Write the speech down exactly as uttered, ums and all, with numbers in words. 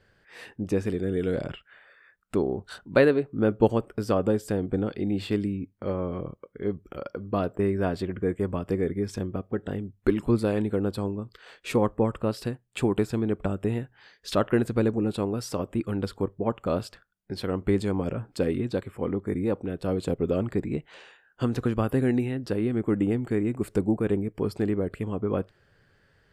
जैसे लेना ले लो यार। तो बाय द वे मैं बहुत ज़्यादा इस टाइम पे ना इनिशियली बातें एग्जैजरेट करके बातें करके इस टाइम पे आपका टाइम बिल्कुल ज़ाया नहीं करना चाहूँगा। शॉर्ट पॉडकास्ट है, छोटे से में निपटाते हैं। स्टार्ट करने से पहले बोलना चाहूँगा साथी under score podcast Instagram page है हमारा, जाइए जाके फॉलो करिए, अपने अच्छा विचार प्रदान करिए। हमसे कुछ बातें करनी है, जाइए मेरे को डीएम करिए, गुफ्तगू करेंगे पर्सनली बैठ के वहाँ पे बात।